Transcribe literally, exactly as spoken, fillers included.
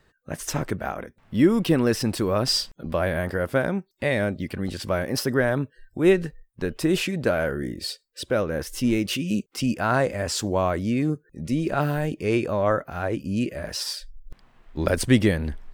Let's talk about it. You can listen to us via Anchor F M, and you can reach us via Instagram with The Tissue Diaries, spelled as T H E T I S Y U D I A R I E S. Let's begin.